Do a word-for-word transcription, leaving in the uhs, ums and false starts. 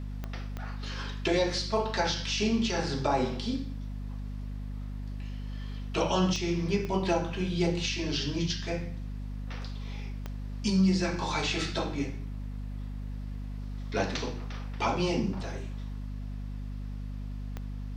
to jak spotkasz księcia z bajki, to on cię nie potraktuje jak księżniczkę i nie zakocha się w tobie. Dlatego pamiętaj,